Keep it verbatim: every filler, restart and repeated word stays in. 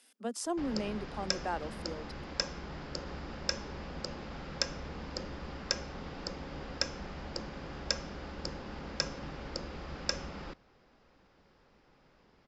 but some remained upon the battlefield.